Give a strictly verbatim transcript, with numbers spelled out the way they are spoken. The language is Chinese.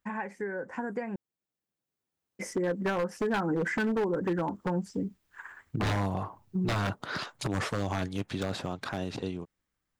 它还是它的电影一些比较有思想的、有深度的这种东西。哦，那这么说的话，你比较喜欢看一些有